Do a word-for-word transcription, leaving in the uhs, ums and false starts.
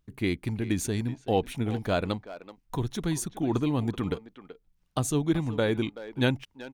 കേക്കിന്റെ ഡിസൈനും ഓപ്ഷനുകളും കാരണം കുറച്ച് പൈസ കൂടുതൽ വന്നിട്ടുണ്ട്. അസൗകര്യമുണ്ടായതിൽ ഞാൻ